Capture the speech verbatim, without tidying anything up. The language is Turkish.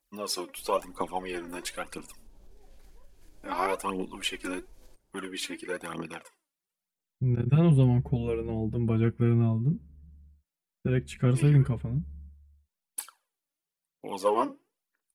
Nasıl tutardım, kafamı yerinden çıkartırdım. Ya hayatıma mutlu bir şekilde, böyle bir şekilde devam ederdim. Neden o zaman kollarını aldın, bacaklarını aldın? Direkt çıkarsaydın kafanı. O zaman